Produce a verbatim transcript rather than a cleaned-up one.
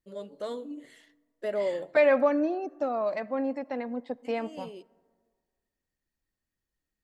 un montón, pero Pero es bonito, es bonito y tenés mucho tiempo. sí,